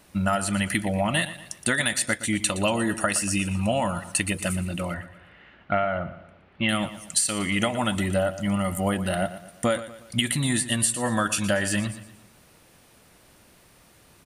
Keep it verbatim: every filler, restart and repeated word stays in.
not as many people want it, they're going to expect you to lower your prices even more to get them in the door. Uh, you know, so you don't want to do that. You want to avoid that. But you can use in-store merchandising